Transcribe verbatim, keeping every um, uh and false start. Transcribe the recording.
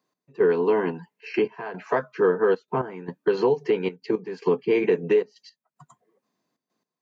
Later learned she had fractured her spine, resulting in two dislocated discs.